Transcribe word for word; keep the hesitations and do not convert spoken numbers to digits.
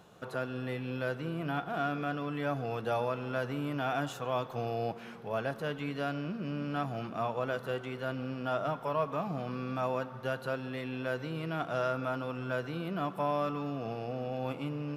للذين آمنوا اليهود والذين أشركوا ولتجدنهم ولتجدن أقربهم مودة للذين آمنوا الذين قالوا إن